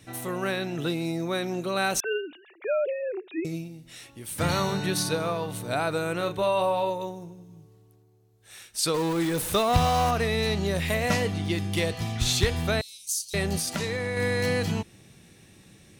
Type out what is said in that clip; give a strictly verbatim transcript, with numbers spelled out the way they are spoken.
Friendly when glass. You found yourself having a ball. So you thought in your head you'd get shit-faced instead.